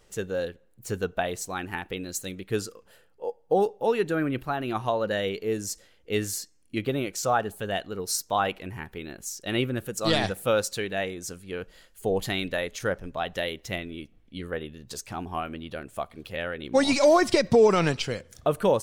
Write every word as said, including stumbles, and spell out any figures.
to the to the baseline happiness thing, because all all you're doing when you're planning a holiday is is you're getting excited for that little spike in happiness. And even if it's only yeah. the first two days of your fourteen-day trip, and by day ten you, you're ready to just come home and you don't fucking care anymore. Well, you always get bored on a trip. Of course.